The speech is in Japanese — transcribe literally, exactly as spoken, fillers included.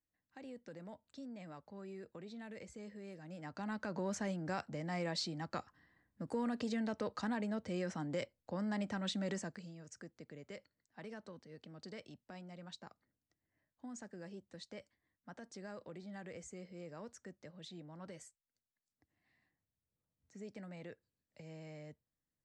ハリウッドでも近年はこういうオリジナル エスエフ 映画になかなかゴーサインが出ないらしい中、向こうの基準だとかなりの低予算でこんなに楽しめる作品を作ってくれてありがとうという気持ちでいっぱいになりました。本作がヒットしてまた違うオリジナル エスエフ 映画を作ってほしいものです。続いてのメール、えー、